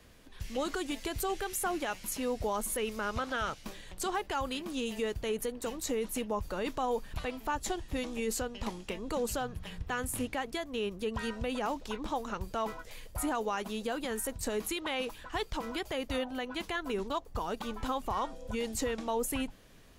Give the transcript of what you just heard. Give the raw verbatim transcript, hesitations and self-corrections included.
每個月嘅租金收入超過四萬蚊啊！早喺舊年二月，地政總署接獲舉報，並發出勸喻信同警告信，但事隔一年仍然未有檢控行動。之後懷疑有人食髓知味，喺同一地段另一間寮屋改建劏房，完全無視